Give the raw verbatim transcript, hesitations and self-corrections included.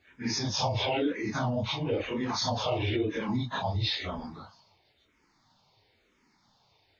Mais cette centrale est avant tout la première centrale géothermique en Islande.